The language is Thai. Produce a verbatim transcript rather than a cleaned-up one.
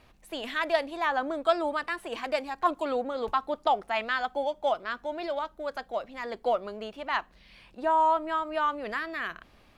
สี่ห้าเดือนที่แล้วแล้วมึงก็รู้มาตั้งสี่ห้าเดือนที่แล้วตอนกูรู้มึงรู้ปะกูตกใจมากแล้วกูก็โกรธมากกูไม่รู้ว่ากูจะโกรธพี่นัทหรือโกรธมึงดีที่แบบยอมยอมยอมอยู่นั่นน่ะ